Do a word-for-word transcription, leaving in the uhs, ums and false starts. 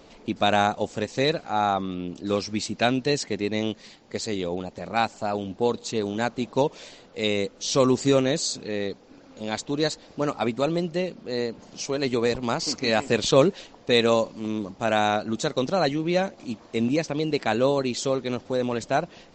y para ofrecer a um, los visitantes que tienen, qué sé yo, una terraza, un porche, un ático, eh, soluciones. Eh, en Asturias, bueno, habitualmente eh, suele llover más que hacer sol, pero um, para luchar contra la lluvia y en días también de calor y sol que nos puede molestar,